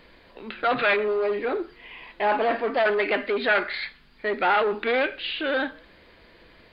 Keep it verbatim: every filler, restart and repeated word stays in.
Verfangen schon. Ja, aber er vertelde ik het die straks. Ze hebben oude buurts. Uh,